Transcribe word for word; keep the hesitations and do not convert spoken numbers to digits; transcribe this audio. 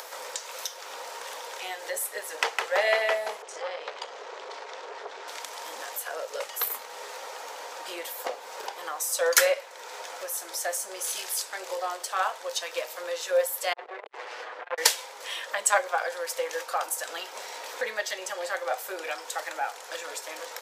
And this is a red day. And that's how it looks. Beautiful. And I'll serve it with some sesame seeds sprinkled on top, which I get from Azure Standard. I talk about Azure Standard constantly. Pretty much anytime we talk about food, I'm talking about Azure Standard.